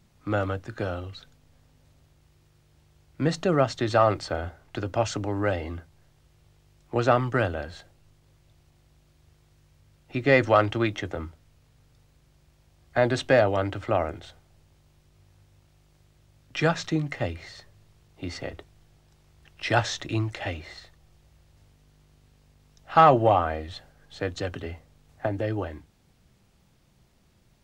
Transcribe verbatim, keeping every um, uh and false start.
murmured the girls. Mister Rusty's answer to the possible rain was umbrellas. He gave one to each of them, and a spare one to Florence. "Just in case," he said. "Just in case." "How wise," said Zebedee, and they went.